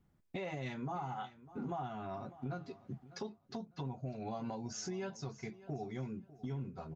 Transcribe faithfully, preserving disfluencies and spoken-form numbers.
ええ、まあ、まあ、なんて、ト、トットの本は、まあ、薄いやつを結構読ん、読んだの